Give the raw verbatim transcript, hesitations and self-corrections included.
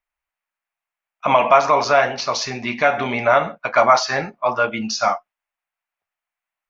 Amb el pas dels anys, el sindicat dominant acabà sent el de Vinçà.